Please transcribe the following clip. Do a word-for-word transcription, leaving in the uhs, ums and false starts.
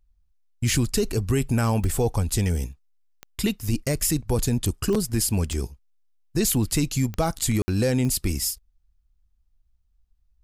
You should take a break now before continuing. Click the Exit button to close this module. This will take you back to your learning space.